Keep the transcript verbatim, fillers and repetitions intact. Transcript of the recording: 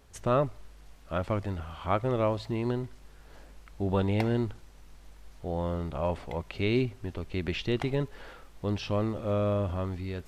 Da einfach den Haken rausnehmen, übernehmen und auf OK mit OK bestätigen und schon äh, haben wir jetzt